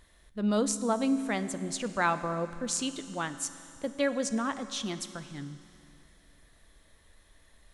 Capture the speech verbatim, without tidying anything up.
The most loving friends of Mister Browborough perceived at once that there was not a chance for him.